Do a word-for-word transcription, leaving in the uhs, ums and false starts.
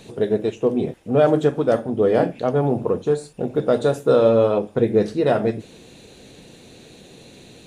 pregătești o mie. Noi am început de acum doi ani, avem un proces încât această pregătire a medicilor